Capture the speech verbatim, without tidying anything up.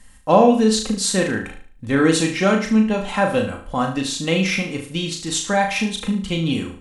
All this considered, there is a judgment of heaven upon this nation if these distractions continue.